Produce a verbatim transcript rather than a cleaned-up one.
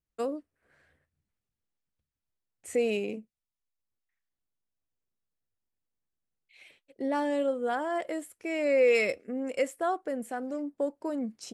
Oh, sí, la verdad es que mm, he estado pensando un poco en